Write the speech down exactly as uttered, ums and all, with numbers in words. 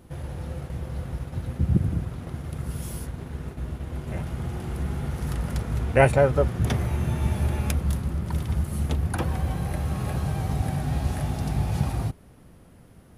Gas light tutup.